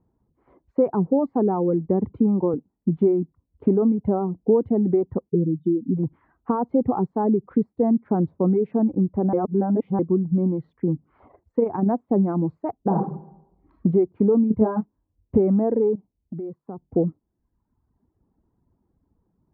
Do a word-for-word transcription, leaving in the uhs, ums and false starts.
sai a hosa lawol dartingol je kilomita gotel be toɓɓere jeɗiɗi ha sai to a sali Christian Transformation International Bible Ministry sai a nasta nyamo seɗɗa je kilomita temerre be sappo.